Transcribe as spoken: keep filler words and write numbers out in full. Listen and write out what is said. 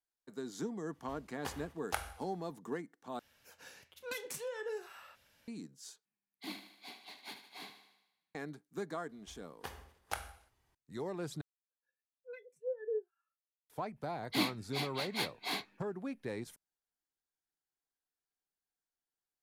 The Zoomer Podcast Network, home of great pod feeds. And The Garden Show. You're listening. Fight Back on Zoomer Radio. Heard weekdays.